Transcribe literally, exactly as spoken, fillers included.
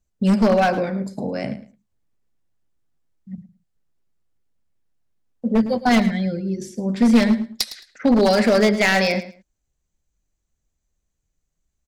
迎合外国人的口味。我觉得做饭也蛮有意思。我之前出国的时候在家里